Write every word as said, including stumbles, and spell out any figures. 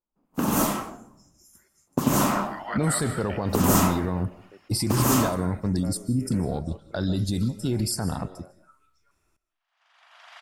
Non seppero quanto dormirono, e si risvegliarono con degli spiriti nuovi, alleggeriti e risanati.